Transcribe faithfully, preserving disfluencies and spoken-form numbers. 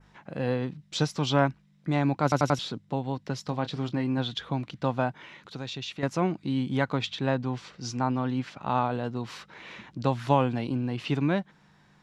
Przez to, że miałem okazję potestować różne inne rzeczy HomeKitowe, które się świecą i jakość LEDów z Nanolive, a LEDów dowolnej innej firmy